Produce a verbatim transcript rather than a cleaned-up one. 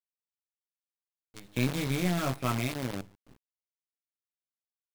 Quem diria o Flamengo